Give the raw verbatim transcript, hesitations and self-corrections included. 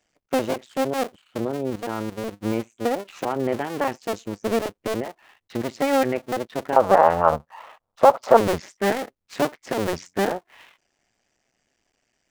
projeksiyonu sunamayacağın bir nesle şu an neden ders çalışması gerektiğini, çünkü şey örnekleri çok az Erhan. Çok çalıştı, çok çalıştı.